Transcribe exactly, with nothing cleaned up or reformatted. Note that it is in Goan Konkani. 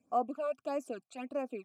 अपघात काय सदचें ट्रॅफिक